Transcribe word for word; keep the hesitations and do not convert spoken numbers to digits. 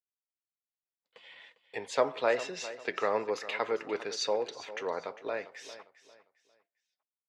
In some places, the ground was covered with the salt of dried-up lakes.